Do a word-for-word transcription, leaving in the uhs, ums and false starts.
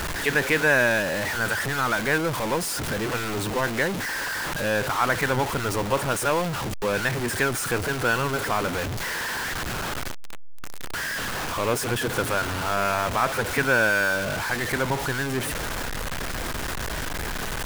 كده كده احنا داخلين على اجازة خلاص تقريبا الاسبوع الجاي. اه تعالى كده ممكن نظبطها سوا ونحجز كده تذكرتين طيران ونطلع على بالي. خلاص يا باشا اتفقنا. هبعتلك كده حاجة كده ممكن ننزل فيها.